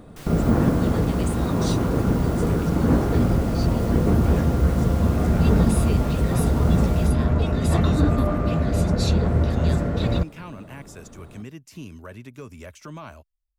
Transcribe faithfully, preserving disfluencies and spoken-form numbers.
Count on access to a committed team ready to go the extra mile